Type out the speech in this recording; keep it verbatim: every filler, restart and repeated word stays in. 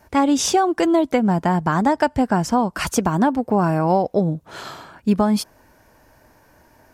딸이 시험 끝날 때마다 만화 카페 가서 같이 만화 보고 와요. 오, 이번 시...